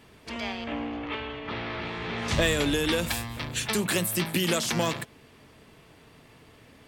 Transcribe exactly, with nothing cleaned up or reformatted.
Ey, oh Lilith, du grinst die Bieler Schmuck.